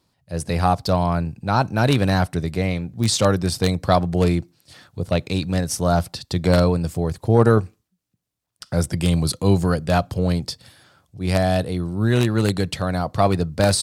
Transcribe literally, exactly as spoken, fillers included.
as they hopped on, not not even after the game. We started this thing probably with like eight minutes left to go in the fourth quarter. As the game was over at that point, we had a really, really good turnout, probably the best